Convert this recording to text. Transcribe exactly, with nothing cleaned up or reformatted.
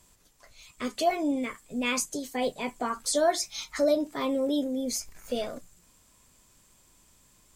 After a na- nasty fight at Boxers, Helen finally leaves Phil.